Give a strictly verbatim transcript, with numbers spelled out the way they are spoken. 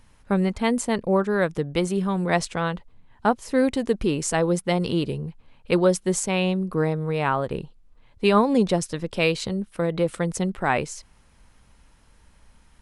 from the ten-cent order of the busy home restaurant up through to the piece I was then eating, it was the same grim reality, the only justification for a difference in price.